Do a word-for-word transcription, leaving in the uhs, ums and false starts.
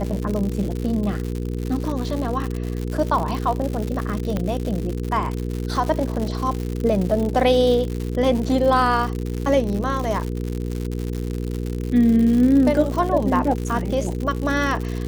จะเป็นอารมณ์ศิลปินน่ะน้องทองใช่ไหมว่าคือต่อให้เขาเป็นคนที่แบบอาเก่งเลขเก่งวิทย์แต่เขาจะเป็นคนชอบเล่นดนตรีเล่นกีฬาอะไรอย่างนี้มากเลยอ่ะเป็นพ่อหนุ่มแบบอาร์ติสต์มาก